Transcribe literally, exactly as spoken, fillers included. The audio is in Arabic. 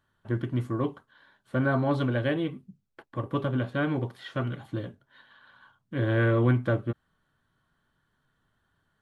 حببتني في الروك. فانا معظم الاغاني بربطها بالافلام وبكتشفها من الافلام. آه، وانت